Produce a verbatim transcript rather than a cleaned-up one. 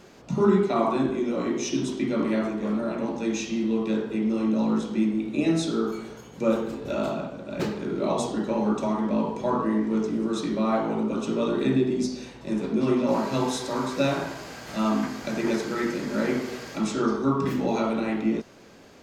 pretty confident, you know, I should speak on behalf of the governor. I don't think she looked at eight million dollars being the answer, but uh, I also recall her talking about partnering with the University of Iowa and a bunch of other entities, and if a million dollar help starts that, um, I think that's a great thing, right? I'm sure her people have an idea.